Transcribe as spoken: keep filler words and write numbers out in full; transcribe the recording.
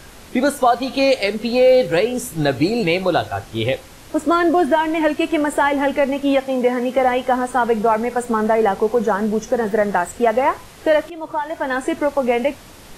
Peoples party के MPa rice Nabeel ने मुलाकात की है। उस्मान बुज़दार ने हल्के के मसाइल हल करने की यकीन दहानी कराई। कहा साबिक दौर में पसमानदा इलाकों को जानबूझकर नजरअंदाज किया गया। तरक्की मुखालिफ अनासिर प्रोपेगेंडा